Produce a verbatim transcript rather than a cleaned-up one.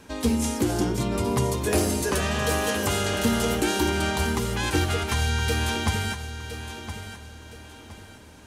quizá no vendrá.